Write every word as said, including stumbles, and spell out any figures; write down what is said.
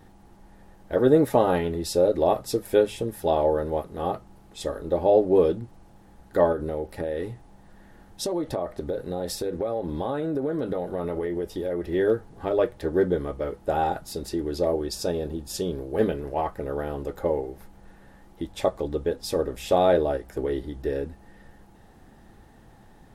"Everything fine," he said. "Lots of fish and flour and whatnot. Starting to haul wood. Garden okay." So we talked a bit, and I said, "Well, mind the women don't run away with you out here." I liked to rib him about that, since he was always saying he'd seen women walking around the cove. He chuckled a bit, sort of shy-like, the way he did.